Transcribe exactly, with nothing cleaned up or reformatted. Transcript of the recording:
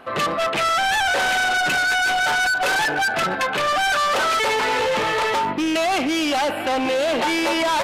नेहिया सनेहिया